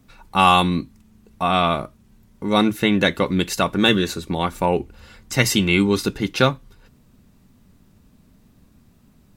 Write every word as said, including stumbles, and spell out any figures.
Um, uh, one thing that got mixed up, and maybe this was my fault, Tesi Niu was the pitcher.